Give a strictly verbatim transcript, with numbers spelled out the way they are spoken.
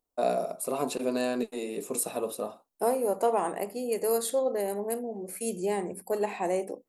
فبصراحة أنا شايف إنها يعني فرصة حلوة بصراحة. أيوه طبعًا أكيد، هو شغل مهم ومفيد يعني في كل حالاته.